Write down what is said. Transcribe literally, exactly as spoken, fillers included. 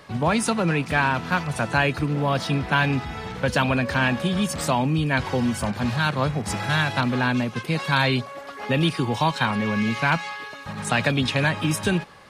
Voice of America ภาคภาษาไทยกรุงวอชิงตันประจำวันอังคารที่ยี่สิบสองมีนาคมสองพันห้าร้อยหกสิบห้าตามเวลาในประเทศไทยและนี่คือหัวข้อข่าวในวันนี้ครับสายการบิน China Eastern